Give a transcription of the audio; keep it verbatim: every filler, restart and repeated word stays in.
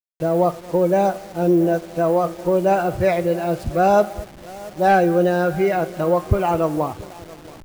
التوكل أن التوكل فعل الأسباب لا ينافي التوكل على الله.